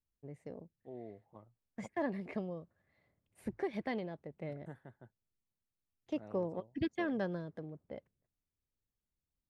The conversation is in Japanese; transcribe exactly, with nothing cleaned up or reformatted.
んですよ。おー、はい。そしたらなんかもう、すっごい下手になってて、結構忘なるほど。れちゃうんだなと思って。